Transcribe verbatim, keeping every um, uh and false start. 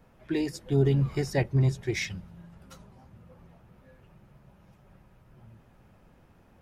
place during his administration.